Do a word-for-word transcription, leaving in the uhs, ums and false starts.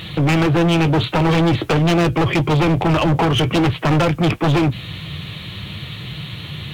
vymezení nebo stanovení zpevněné plochy pozemku na úkor, řekněme, standardních pozemků